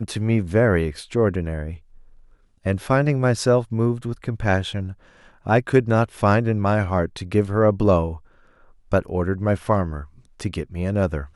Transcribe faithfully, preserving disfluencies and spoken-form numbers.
to me very extraordinary, and finding myself moved with compassion, I could not find in my heart to give her a blow, but ordered my farmer to get me another.